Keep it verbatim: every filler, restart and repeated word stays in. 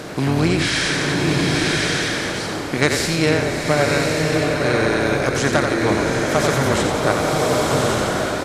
Luís Garcia para uh, apresentar o diploma. Faça favor, secretário.